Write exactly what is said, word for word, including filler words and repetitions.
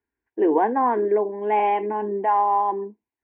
หรือว่านอนโรงแรมนอนดอม